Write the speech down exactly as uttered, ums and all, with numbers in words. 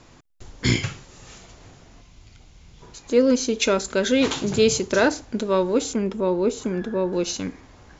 сделай сейчас скажи десять раз два восемь два восемь два восемь